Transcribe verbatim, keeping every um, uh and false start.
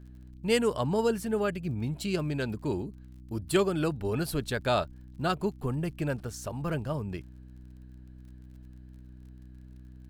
నేను అమ్మవలసిన వాటికి మించి అమ్మినందుకు ఉద్యోగంలో బోనస్ వచ్చాక నాకు కొండెక్కినంత సంబరంగా ఉంది.